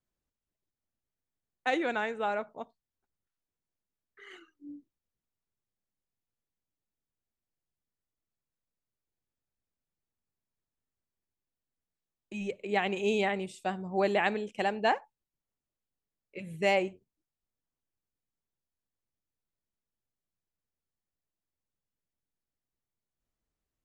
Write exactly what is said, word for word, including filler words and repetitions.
ايوه انا عايزه اعرفها. ي- يعني ايه؟ يعني مش فاهمه، هو اللي عامل الكلام ده؟ ازاي؟